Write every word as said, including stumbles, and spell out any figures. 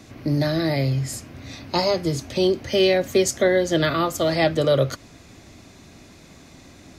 Nice. I have this pink pair of Fiskars, and I also have the little